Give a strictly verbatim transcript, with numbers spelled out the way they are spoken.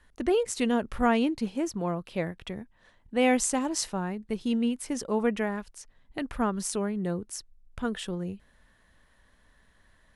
The banks do not pry into his moral character. They are satisfied that he meets his overdrafts and promissory notes punctually.